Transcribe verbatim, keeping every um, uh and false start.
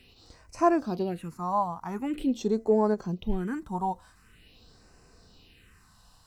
차를 가져가셔서 알곤킨 주립공원을 관통하는 도로